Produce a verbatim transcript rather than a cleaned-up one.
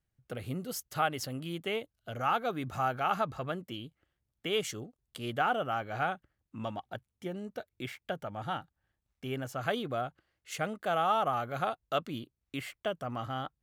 तत्र हिन्दुस्थानिसङ्गीते रागविभागाः भवन्ति तेषु केदाररागः मम अत्यन्त इष्टतमः तेन सहैव शङ्करारागः अपि इष्टतमः